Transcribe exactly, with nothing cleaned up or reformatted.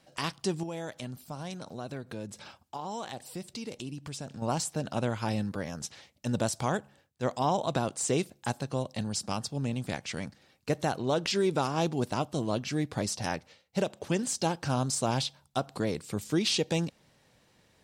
activewear, and fine leather goods, all at fifty to eighty percent less than other high-end brands. And the best part? They're all about safe, ethical, and responsible manufacturing. Get that luxury vibe without the luxury price tag. Hit up quince.com slash upgrade for free shipping.